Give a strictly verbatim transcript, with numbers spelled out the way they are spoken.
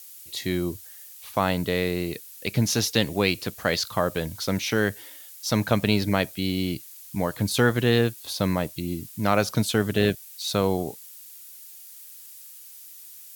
to find a, a consistent way to price carbon? Because I'm sure some companies might be more conservative, some might be not as conservative. So